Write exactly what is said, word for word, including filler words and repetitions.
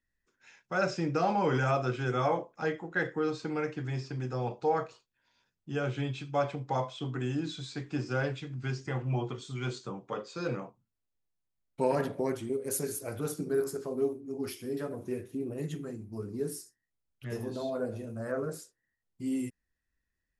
Mas assim, dá uma olhada geral, aí qualquer coisa, semana que vem você me dá um toque e a gente bate um papo sobre isso. Se você quiser, a gente vê se tem alguma outra sugestão. Pode ser, não? Pode, pode. Eu- essas, as duas primeiras que você falou, eu, eu gostei, já anotei aqui, Landman e Golias. É Eu vou dar uma isso. olhadinha nelas.